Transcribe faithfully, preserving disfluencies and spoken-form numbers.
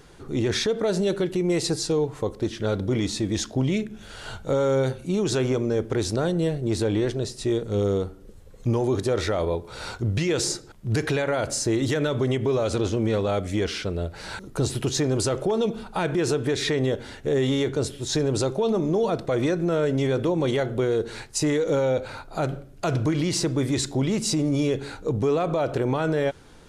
Яшчэ праз некалькі месяцаў фактычна адбыліся віскулі і ўзаемнае прызнанне незалежнасці новых дзяржаваў. Без дэкларацыі яна бы не была, зразумела, абвешчана канстытуцыйным законам, а без абвяшчэння яе канстытуцыйным законам, ну, адпаведна, невядома, як бы ці адбыліся бы віскулі, ці не была бы атрыманая